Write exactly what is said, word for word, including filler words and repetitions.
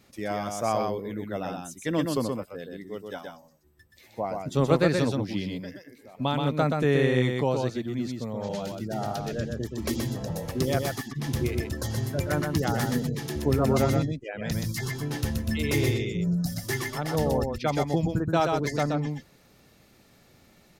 sia Sau e Luca Lanzi, che non, che non sono fratelli, ricordiamolo. Quasi. Sono fratelli, sono, sono cugini, cugini. Ma, ma hanno tante cose che li uniscono al di là dell'essere cugini, che da tanti anni collaborano insieme e hanno, diciamo, completato questa